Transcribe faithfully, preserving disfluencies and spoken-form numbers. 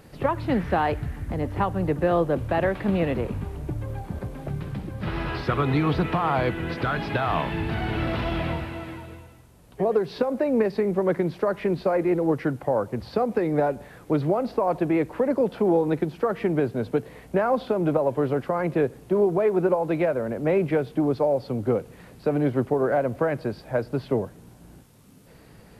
construction site, and it's helping to build a better community. seven News at five starts now. Well, there's something missing from a construction site in Orchard Park. It's something that was once thought to be a critical tool in the construction business, but now some developers are trying to do away with it altogether, and it may just do us all some good. seven News reporter Adam Francis has the story.